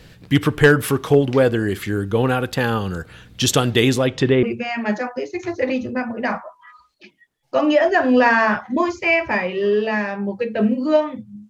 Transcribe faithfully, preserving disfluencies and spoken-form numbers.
Be prepared for cold weather if you're going out of town or just on days like today. Mà trong cái sách study chúng ta mới đọc có nghĩa rằng là môi-se phải là một cái tấm gương